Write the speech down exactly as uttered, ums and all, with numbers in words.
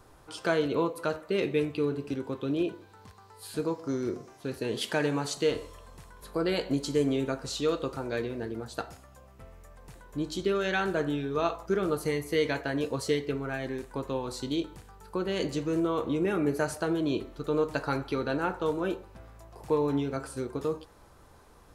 機械を使って勉強できることにすごくそうですね、惹かれまして、そこで日大に入学しようと考えるようになりました。日大を選んだ理由は、プロの先生方に教えてもらえることを知り、そこで自分の夢を目指すために整った環境だなと思い、ここを入学することを